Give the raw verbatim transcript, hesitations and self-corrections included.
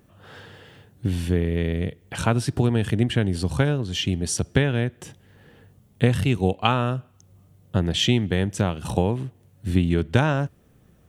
ואחד הסיפורים היחידים שאני זוכר, זה שהיא מספרת איך היא רואה אנשים באמצע הרחוב, והיא יודעת